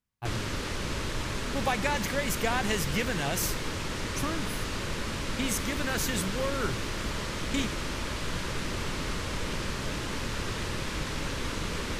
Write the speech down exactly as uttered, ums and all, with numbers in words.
Well, by God's grace, God has given us truth. He's given us His Word. He